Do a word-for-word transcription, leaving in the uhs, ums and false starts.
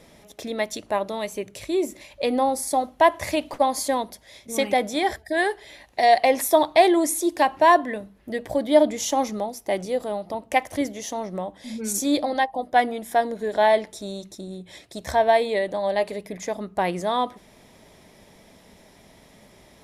climatique pardon, et cette crise et n'en sont pas très conscientes. Oui. C'est-à-dire que euh, elles sont elles aussi capables de produire du changement, c'est-à-dire euh, en tant qu'actrices du changement. Mm-hmm. Si on accompagne une femme rurale qui, qui, qui travaille dans l'agriculture, par exemple,